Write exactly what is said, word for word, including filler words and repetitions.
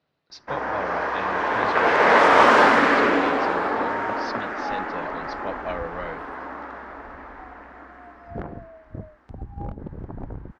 Spotborough and Old Smith Centre on Spotborough Road.